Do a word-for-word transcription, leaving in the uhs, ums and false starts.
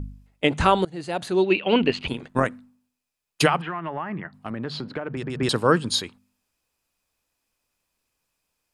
And Tomlin has absolutely owned this team. Right. Jobs are on the line here. I mean, this has got to be a piece of urgency.